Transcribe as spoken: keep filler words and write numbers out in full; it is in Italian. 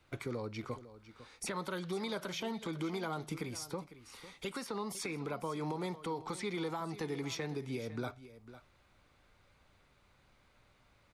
archeologico. Siamo tra il duemilatrecento e il duemila avanti Cristo e questo non sembra poi un momento così rilevante delle vicende di Ebla.